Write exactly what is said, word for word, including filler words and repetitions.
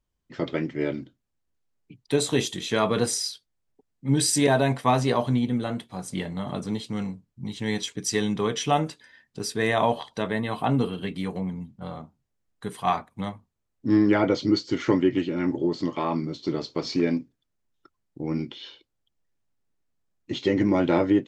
verdrängt werden. Das ist richtig, ja, aber das müsste ja dann quasi auch in jedem Land passieren, ne? Also nicht nur, in, nicht nur jetzt speziell in Deutschland. Das wäre ja auch, da wären ja auch andere Regierungen äh, gefragt, ne? Hm, Ja, das müsste schon wirklich in einem großen Rahmen müsste das passieren. Und ich denke mal, da wird